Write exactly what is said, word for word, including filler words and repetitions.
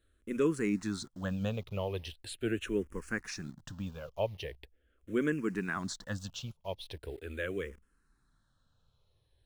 In those ages when men acknowledged spiritual perfection to be their object, women were denounced as the chief obstacle in their way.